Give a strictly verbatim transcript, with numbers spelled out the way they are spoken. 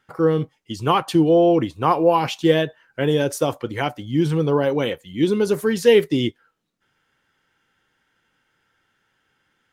room. He's not too old. He's not washed yet, any of that stuff, but you have to use him in the right way. If you use him as a free safety,